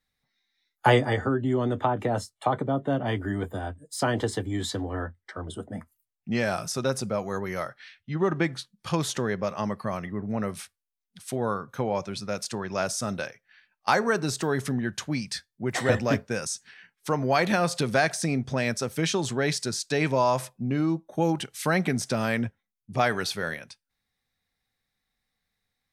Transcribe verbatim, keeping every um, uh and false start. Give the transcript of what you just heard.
I, I heard you on the podcast talk about that. I agree with that. Scientists have used similar terms with me. Yeah, so that's about where we are. You wrote a big post story about Omicron. You were one of four co-authors of that story last Sunday. I read the story from your tweet, which read like this. From White House to vaccine plants, officials race to stave off new, quote, Frankenstein virus variant.